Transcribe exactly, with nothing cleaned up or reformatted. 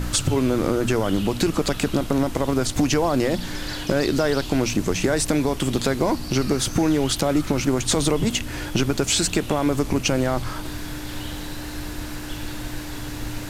wspólnym działaniu, bo tylko takie naprawdę współdziałanie daje taką możliwość. Ja jestem gotów do tego, żeby wspólnie ustalić możliwość, co zrobić, żeby te wszystkie plamy wykluczenia